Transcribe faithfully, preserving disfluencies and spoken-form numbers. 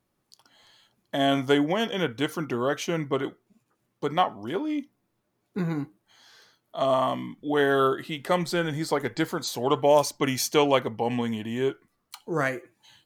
And they went in a different direction, but it, but not really. Mm-hmm. Um, where he comes in and he's like a different sort of boss, but he's still like a bumbling idiot. Right.